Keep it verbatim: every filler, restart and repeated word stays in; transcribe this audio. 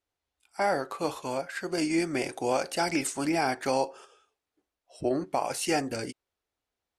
埃尔克河是位于美国加利福尼亚州洪堡县的